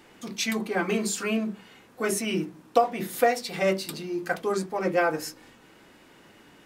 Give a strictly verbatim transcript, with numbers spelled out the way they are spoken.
sutil, que é a mainstream, com esse top fast hatch de quatorze polegadas.